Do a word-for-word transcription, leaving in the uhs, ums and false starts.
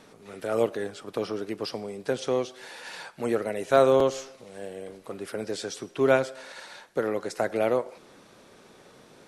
un entrenador que sobre todo sus equipos son muy intensos, muy organizados, eh, con diferentes estructuras, pero lo que está claro